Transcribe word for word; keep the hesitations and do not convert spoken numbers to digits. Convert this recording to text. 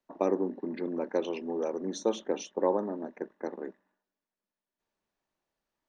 part d'un conjunt de cases modernistes que es troben en aquest carrer.